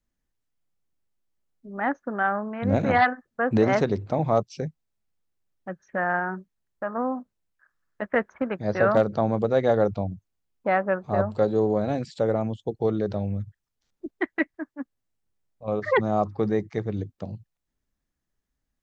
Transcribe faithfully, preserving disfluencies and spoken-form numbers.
मैं सुनाऊं? मेरी मैं तो यार बस दिल से ऐसी। लिखता हूँ, हाथ से। अच्छा, चलो, वैसे अच्छी लिखते ऐसा हो। करता हूँ मैं, पता है क्या करता हूँ? क्या करते हो? आपका जो वो है ना इंस्टाग्राम, उसको खोल लेता हूँ मैं, और उसमें आपको देख के फिर लिखता हूँ।